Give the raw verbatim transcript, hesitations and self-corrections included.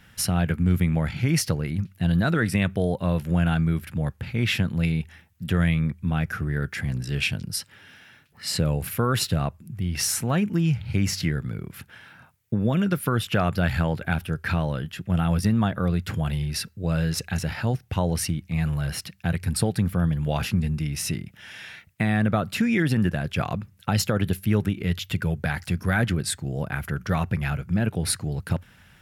side of moving more hastily, and another example of when I moved more patiently during my career transitions. So first up, the slightly hastier move. One of the first jobs I held after college when I was in my early twenties was as a health policy analyst at a consulting firm in Washington, D C. And about two years into that job, I started to feel the itch to go back to graduate school after dropping out of medical school a couple